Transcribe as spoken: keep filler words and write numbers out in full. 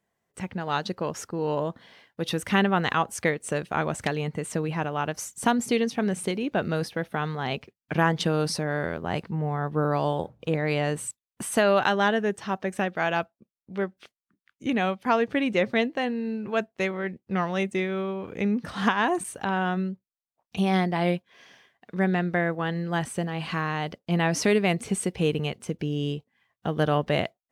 technological school, which was kind of on the outskirts of Aguascalientes. So we had a lot of some students from the city, but most were from like ranchos or like more rural areas. So a lot of the topics I brought up were, you know, probably pretty different than what they would normally do in class. Um, and I remember one lesson I had, and I was sort of anticipating it to be a little bit